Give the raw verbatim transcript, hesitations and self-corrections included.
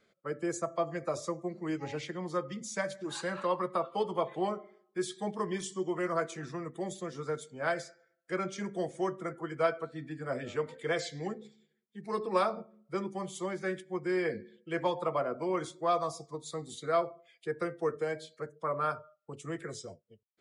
vai ter essa pavimentação concluída. Já chegamos a vinte e sete por cento, a obra está a todo vapor. Esse compromisso do governo Ratinho Júnior com São José dos Pinhais, garantindo conforto e tranquilidade para quem vive na região, que cresce muito. E, por outro lado, dando condições da gente poder levar o trabalhador, escoar a nossa produção industrial, que é tão importante para que o Paraná continue crescendo.